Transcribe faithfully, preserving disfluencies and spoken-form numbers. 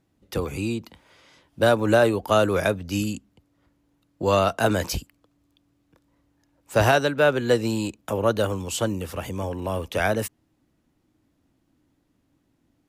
التوحيد. باب لا يقال عبدي وأمتي. فهذا الباب الذي أورده المصنف رحمه الله تعالى